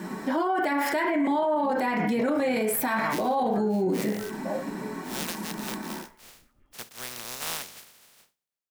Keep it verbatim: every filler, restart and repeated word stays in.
یا دفتر ما در گرو صهبا بود.